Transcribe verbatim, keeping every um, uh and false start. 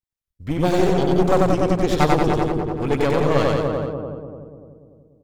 বিবাহের অন্ধকার দিগন্তে স্বাগত বলে কেমন হয়?